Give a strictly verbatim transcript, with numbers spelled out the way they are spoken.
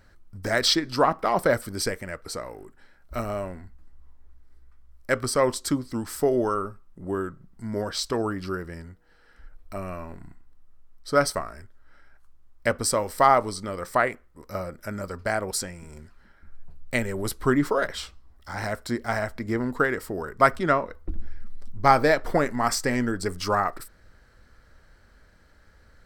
that shit dropped off after the second episode. Um, episodes two through four were more story driven. Um, so that's fine. Episode five was another fight, uh, another battle scene, and it was pretty fresh. I have to, I have to give him credit for it. Like, you know, by that point, my standards have dropped.